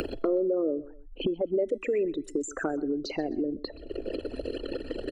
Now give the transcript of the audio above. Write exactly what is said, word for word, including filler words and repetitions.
Oh no, he had never dreamed of this kind of enchantment.